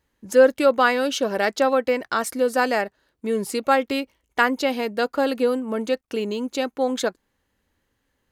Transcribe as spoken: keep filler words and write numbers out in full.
जर त्यो बांयो शहराच्या वटेन आसल्यो जाल्यार मुन्सिपाल्टी तांचें हें दखल घेवन म्हणजे क्लिनींगचें पोंग शक